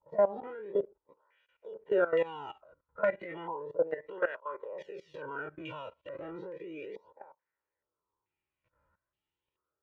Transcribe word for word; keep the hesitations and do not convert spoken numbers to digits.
se on tutkia ja kaikkien mahdollista, ne tulee oikeasti semmoinen pihattelemisen fiilis.